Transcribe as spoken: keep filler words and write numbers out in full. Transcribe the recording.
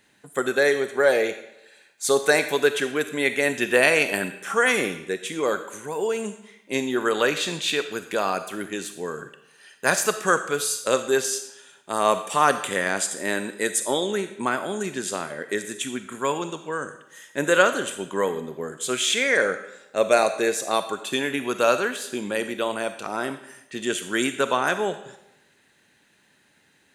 for Today with Ray. So thankful that you're with me again today and praying that you are growing in your relationship with God through His Word. That's the purpose of this uh, podcast, and it's only my only desire is that you would grow in the Word and that others will grow in the Word. So share about this opportunity with others who maybe don't have time to just read the Bible.